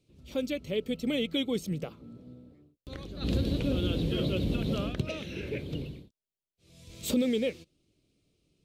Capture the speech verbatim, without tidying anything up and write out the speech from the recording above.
현재 대표팀을 이끌고 있습니다. 손흥민은